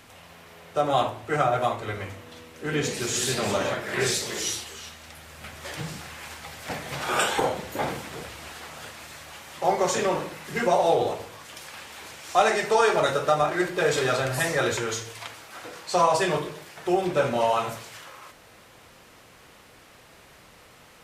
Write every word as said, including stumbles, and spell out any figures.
Tämä on pyhä evankeliumi. Ylistys sinulle, Kristus. Onko sinun hyvä olla? Ainakin toivon, että tämä yhteisö ja sen hengellisyys saa sinut tuntemaan